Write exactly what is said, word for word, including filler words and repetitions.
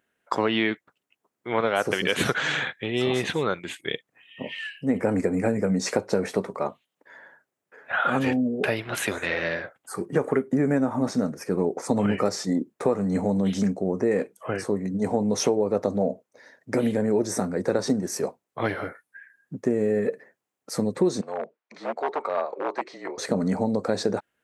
こういうものがあったみたいな。ええ、そうなんですね。ね、ガミガミガミガミ叱っちゃう人とか。あの絶対いますよね。そういやこれ有名な話なんですけど、その昔、はい、とある日本の銀行で、はい、そういう日本の昭和型のガミガミおじさんがいたらしいんですよ。はいはい。で、その当時の銀行とか大手企業、しかも日本の会社で